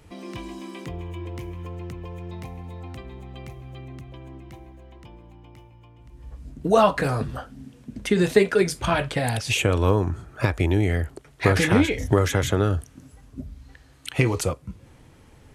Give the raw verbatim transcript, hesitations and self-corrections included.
Welcome to the Thinklings podcast. Shalom. Happy New Year. Happy Rosh New Year. Rosh Hashanah. Hey, what's up?